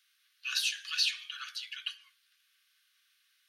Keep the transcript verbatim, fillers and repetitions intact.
La suppression de l'article trois.